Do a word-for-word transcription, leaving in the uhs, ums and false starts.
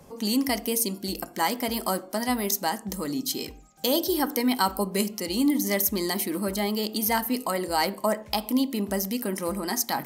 Clean करके simply apply करें और पंद्रह मिनट बाद धो लीजिए। एक ही हफ्ते में आपको बेहतरीन रिजल्ट्स मिलना शुरू हो जाएंगे। इजाफी ऑयल गायब और एक्नी पिंपल्स भी कंट्रोल होना स्टार्ट